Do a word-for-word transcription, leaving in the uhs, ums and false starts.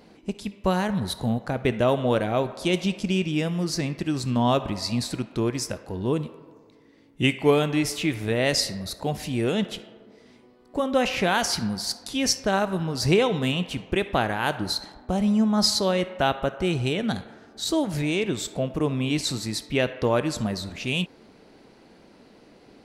equiparmos com o cabedal moral que adquiriríamos entre os nobres instrutores da colônia. E quando estivéssemos confiantes, quando achássemos que estávamos realmente preparados para em uma só etapa terrena solver os compromissos expiatórios mais urgentes,